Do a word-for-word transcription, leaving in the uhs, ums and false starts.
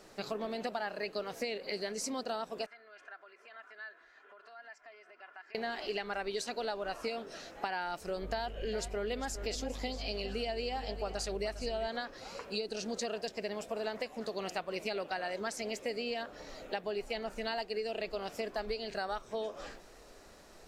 Mejor momento para reconocer el grandísimo trabajo que hace nuestra Policía Nacional por todas las calles de Cartagena y la maravillosa colaboración para afrontar los problemas que surgen en el día a día en cuanto a seguridad ciudadana y otros muchos retos que tenemos por delante junto con nuestra policía local. Además, en este día la Policía Nacional ha querido reconocer también el trabajo